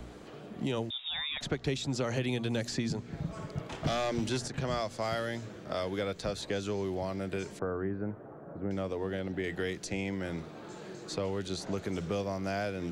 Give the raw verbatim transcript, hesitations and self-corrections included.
you know, expectations are heading into next season? Um, just to come out firing. Uh, we got a tough schedule. We wanted it for a reason, because we know that we're going to be a great team, and so we're just looking to build on that and